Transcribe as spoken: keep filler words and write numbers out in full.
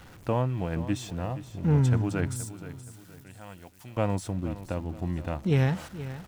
뭐 엠비씨나 뭐 음. 제보자 X를 향한 역풍 가능성도 있다고 봅니다. 예. 예.